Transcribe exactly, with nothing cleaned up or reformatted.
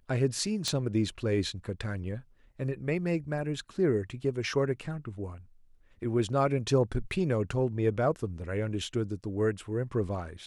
I had seen some of these plays in Catania, and it may make matters clearer to give a short account of one. It was not until Peppino told me about them that I understood that the words were improvised.